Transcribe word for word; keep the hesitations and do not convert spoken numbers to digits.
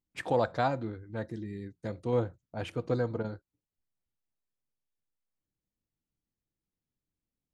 descolocado, né, que ele tentou. Acho que eu tô lembrando.